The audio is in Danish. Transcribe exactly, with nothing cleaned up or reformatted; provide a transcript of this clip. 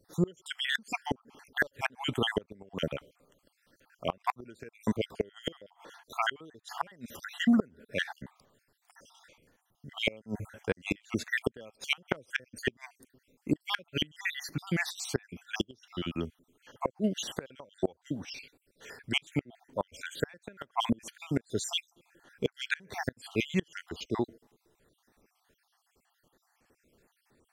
Syftet med interviewen er at han uddriver dæmonerne. Og han ville sætte ham på prøve og krævede et tegn fra himlen af ham. Men da Jesus skrev deres tanker og sagde til dem, i hvert rige i sted med sig selv lægges føde, og hus falder over hus. Hvis nu om Satan er kommet i sted med sig selv, hvordan kan hans rige bestå?